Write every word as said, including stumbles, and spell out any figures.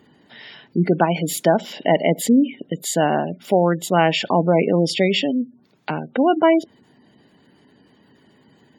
You could buy his stuff at Etsy. It's uh, forward slash Albright Illustration. Uh, go and buy his